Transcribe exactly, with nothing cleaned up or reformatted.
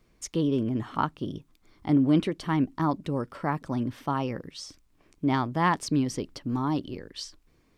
skating and hockey, and wintertime outdoor crackling fires. Now that's music to my ears.